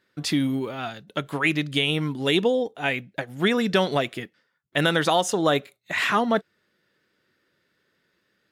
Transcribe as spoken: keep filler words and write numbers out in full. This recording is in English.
to uh, a graded game label. I, I really don't like it. And then there's also like how much